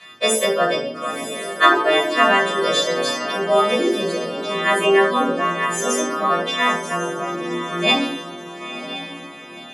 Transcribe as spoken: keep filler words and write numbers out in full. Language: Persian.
استفاده می‌کنه. اما باید توجه داشته باشید که واحد تجاری که هزینه‌ها رو بر اساس کارکرد تعیین می‌کنه